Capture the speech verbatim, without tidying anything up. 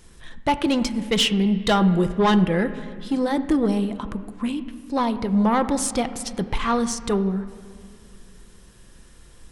Beckoning to the fisherman, dumb with wonder, he led the way up a great flight of marble steps to the palace door.